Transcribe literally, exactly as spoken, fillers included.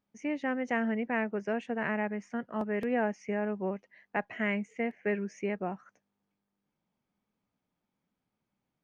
بازی ژام جهانی برگزار شد و عربستان آبروی آسیا رو برد و پنج صفر به روسیه باخت.